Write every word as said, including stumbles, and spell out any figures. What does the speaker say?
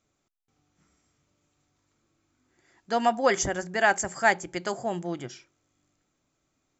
дома больше разбираться в хате петухом будешь